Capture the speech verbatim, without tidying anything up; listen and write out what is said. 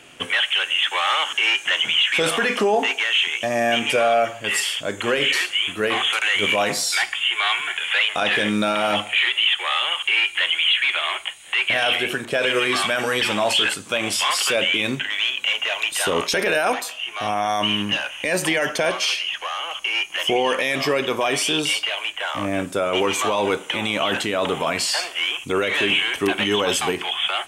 So it's pretty cool, and uh, it's a great, great device. I can uh, have different categories, memories, and all sorts of things set in. So check it out. Um, S D R Touch for Android devices, and uh, works well with any R T L device directly through U S B.